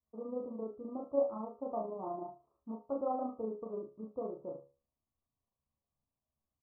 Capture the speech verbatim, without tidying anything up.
എഴുന്നൂറിന്റെ പിന്നത്തെ ആഴ്ച തന്നെയാണ് മുപ്പതോളം ടേപ്പുകൾ വിറ്റഴിച്ചത്.